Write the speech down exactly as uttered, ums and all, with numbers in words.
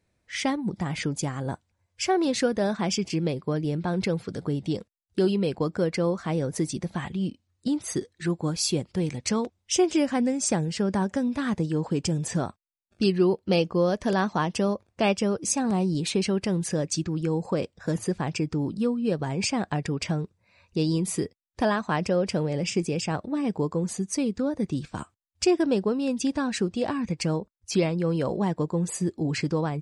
山姆大叔家了。上面说的还是指美国联邦政府的规定，由于美国各州还有自己的法律，因此如果选对了州，甚至还能享受到更大的优惠政策。比如美国特拉华州，该州向来以税收政策极度优惠和司法制度优越完善而著称，也因此特拉华州成为了世界上外国公司最多的地方。这个美国面积倒数第二的州，居然拥有外国公司五十多万